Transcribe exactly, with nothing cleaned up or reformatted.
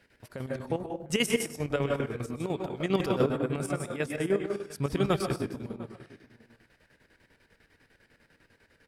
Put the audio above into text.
в Камеди Холл, десять секунд до выхода на сцену, ну, минута до выхода на сцену, я стою, смотрю на все это, думаю,